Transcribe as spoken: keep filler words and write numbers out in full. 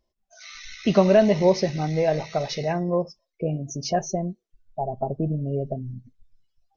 Y con grandes voces mandé a los caballerangos que ensillacen para partir inmediatamente.